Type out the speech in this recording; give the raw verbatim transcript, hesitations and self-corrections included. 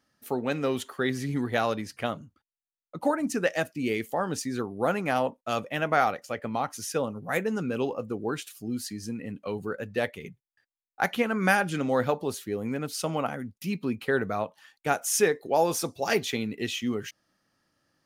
for when those crazy realities come. According to the F D A, pharmacies are running out of antibiotics like amoxicillin right in the middle of the worst flu season in over a decade. I can't imagine a more helpless feeling than if someone I deeply cared about got sick while a supply chain issue